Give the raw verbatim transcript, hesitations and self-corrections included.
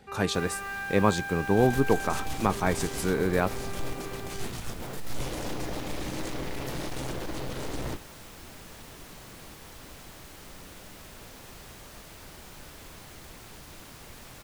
会社です。えー、マジックの道具とか、まあ、解説であった